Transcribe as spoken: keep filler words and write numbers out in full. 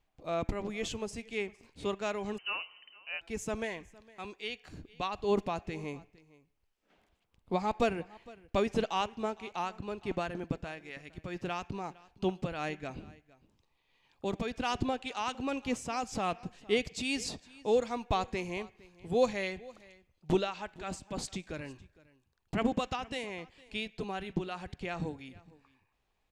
प्रभु यीशु मसीह के स्वर्गारोहण के समय हम एक बात और पाते हैं, वहां पर पवित्र आत्मा के आगमन के बारे में बताया गया है कि पवित्र आत्मा तुम पर आएगा। और पवित्र आत्मा के आगमन के साथ साथ एक चीज और हम पाते हैं, वो है बुलाहट का स्पष्टीकरण। प्रभु बताते हैं कि तुम्हारी बुलाहट क्या होगी।